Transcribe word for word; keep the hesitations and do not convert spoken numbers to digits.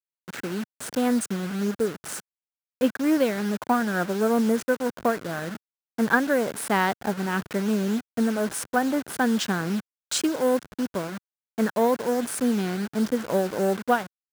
tree stands meanly boots. It grew there in the corner of a little miserable courtyard, and under it sat, of an afternoon, in the most splendid sunshine, two old people, an old old seaman and his old old wife.